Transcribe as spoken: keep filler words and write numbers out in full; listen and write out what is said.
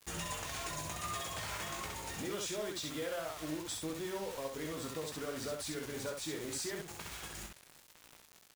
Miloš Jović i Gera u studiju, brinu za tonstu realizaciju i organizaciju emisije.